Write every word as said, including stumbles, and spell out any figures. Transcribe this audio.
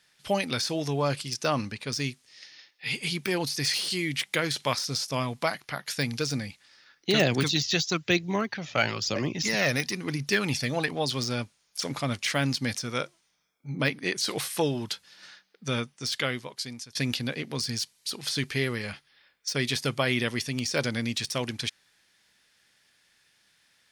pointless, all the work he's done, because he he builds this huge Ghostbusters-style backpack thing, doesn't he? Yeah, which is just a big microphone or something. Yeah, it? and it didn't really do anything. All it was was a some kind of transmitter that make it sort of fooled the the Scovox into thinking that it was his sort of superior. So he just obeyed everything he said, and then he just told him to.